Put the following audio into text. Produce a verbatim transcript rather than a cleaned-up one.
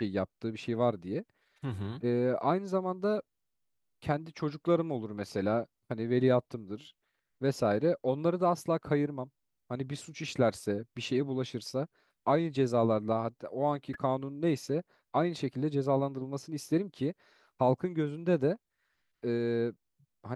bir yaptığı bir şey var diye. Hı hı. Ee, aynı zamanda kendi çocuklarım olur mesela. Hani veliahtımdır vesaire. Onları da asla kayırmam. Hani bir suç işlerse, bir şeye bulaşırsa aynı cezalarla, hatta o anki kanun neyse aynı şekilde cezalandırılmasını isterim ki halkın gözünde de e,